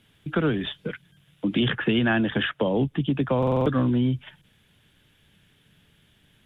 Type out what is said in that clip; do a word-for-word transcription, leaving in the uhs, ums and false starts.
grösser. Und ich sehe eigentlich eine Spaltung in der Gastronomie.